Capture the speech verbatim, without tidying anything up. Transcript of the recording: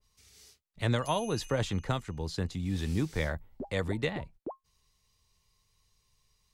And they're always fresh and comfortable since you use a new pair every day.